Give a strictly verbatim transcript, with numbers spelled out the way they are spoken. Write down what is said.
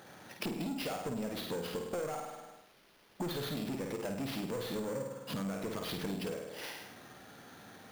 che in chat mi ha risposto. Ora, questo significa che tantissimi posti di lavoro sono andati a farsi friggere.